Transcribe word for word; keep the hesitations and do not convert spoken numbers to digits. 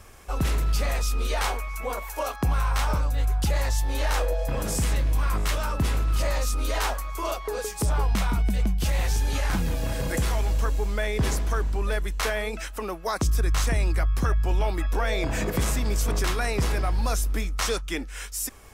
Cash me out, wanna fuck my hoe, nigga, cash me out, wanna sip my flow, cash me out, fuck what you talking about, nigga, cash me out. They call him Purple Mane, it's purple everything, from the watch to the chain, got purple on me brain. If you see me switching lanes, then I must be jookin'.